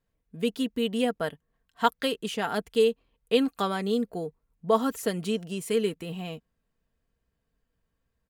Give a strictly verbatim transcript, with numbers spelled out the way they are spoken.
Wikipedia پر حق اشاعت کے ان قوانین کو بہت سنجیدگی سے لیتے ہیں۔